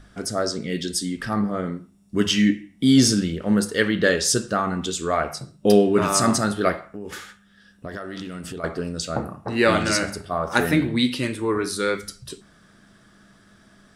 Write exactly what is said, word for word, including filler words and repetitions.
advertising agency, you come home, would you easily, almost every day, sit down and just write? Or would it uh, sometimes be like, oof, like I really don't feel like doing this right now? Yeah, no. Just have to power through. I think weekends were reserved to